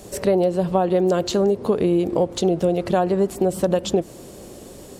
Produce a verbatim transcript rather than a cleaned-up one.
Iskreno zahvaljujem načelniku i općini Donji Kraljevec na srdačnoj